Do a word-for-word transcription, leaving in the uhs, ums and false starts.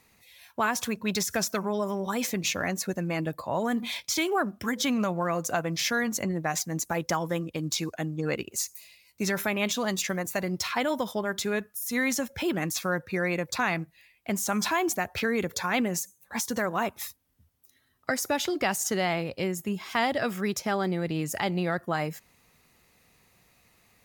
Last week, we discussed the role of life insurance with Amanda Cole, and today we're bridging the worlds of insurance and investments by delving into annuities. These are financial instruments that entitle the holder to a series of payments for a period of time, and sometimes that period of time is the rest of their life. Our special guest today is the head of retail annuities at New York Life,